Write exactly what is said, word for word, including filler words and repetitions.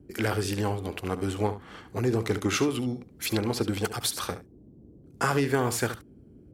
la résilience dont on a besoin, on est dans quelque chose où finalement ça devient abstrait. Arrivé à un certain